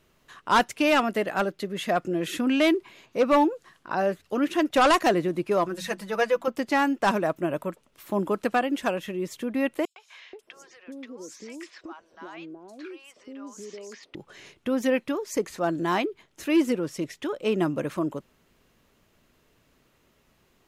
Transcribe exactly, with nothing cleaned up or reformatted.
আজকে আমাদের আলোচ্য বিষয় আপনারা শুনলেন, এবং অনুষ্ঠান চলাকালে যদি কেউ আমাদের সাথে যোগাযোগ করতে চান তাহলে আপনারা ফোন করতে পারেন সরাসরি স্টুডিওতে two zero two six one nine three zero six two এই নম্বরে ফোন করতে